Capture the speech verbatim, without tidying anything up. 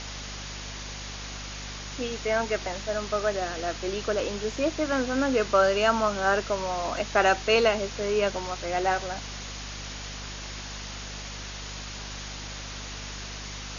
Sí, tengo que pensar un poco la, la película. Inclusive estoy pensando que podríamos dar como escarapelas ese día, como regalarla.